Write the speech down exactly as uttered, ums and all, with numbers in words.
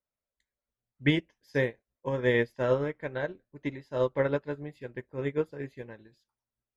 Bit C, o de estado de canal, utilizado para la transmisión de códigos adicionales.